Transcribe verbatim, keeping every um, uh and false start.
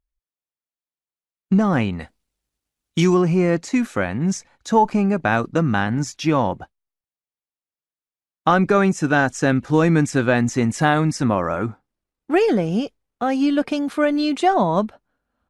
nine. You will hear two friends talking about the man's job. I'm going to that employment event in town tomorrow. Really? Are you looking for a new job?